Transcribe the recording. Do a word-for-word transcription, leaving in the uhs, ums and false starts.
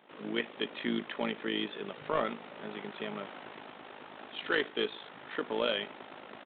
with the two twenty-threes in the front. As you can see, I'm going to strafe this triple A